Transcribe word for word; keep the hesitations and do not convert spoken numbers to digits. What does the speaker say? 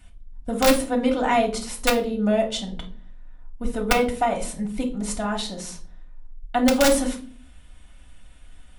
the voice of a middle-aged, sturdy merchant with a red face and thick moustaches, and the voice of